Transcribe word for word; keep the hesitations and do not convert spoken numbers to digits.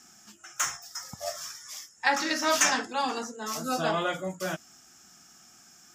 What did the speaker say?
ऐसे सब भैन भरावां दा सलाम। अस्सलाम वालेकुम।